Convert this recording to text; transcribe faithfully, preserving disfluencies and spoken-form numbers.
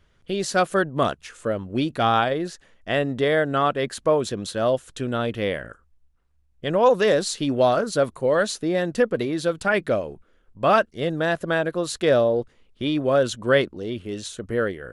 He suffered much from weak eyes, and dare not expose himself to night air. In all this he was, of course, the antipodes of Tycho, but in mathematical skill he was greatly his superior.